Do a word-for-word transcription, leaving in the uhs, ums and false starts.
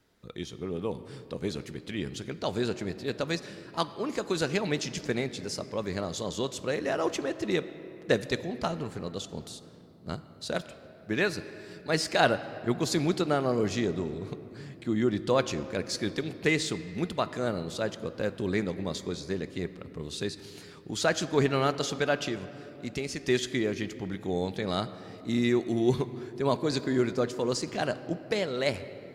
Isso, não, talvez altimetria, não sei o que, talvez altimetria, talvez. A única coisa realmente diferente dessa prova em relação às outras para ele era a altimetria. Deve ter contado no final das contas, né? Certo? Beleza? Mas, cara, eu gostei muito da analogia do que o Yuri Totti, o cara que escreveu, tem um texto muito bacana no site, que eu até estou lendo algumas coisas dele aqui para vocês. O site do Corrida no Ar está super ativo e tem esse texto que a gente publicou ontem lá. E o, tem uma coisa que o Yuri Totti falou assim, cara, o Pelé